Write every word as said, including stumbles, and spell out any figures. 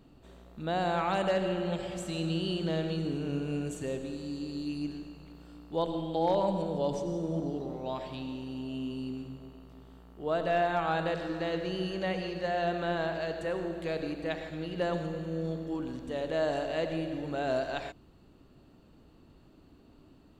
ما على المحسنين من سبيل والله غفور رحيم. ولا على الذين إذا ما أتوك لتحملهم قلت لا أجد ما أحمل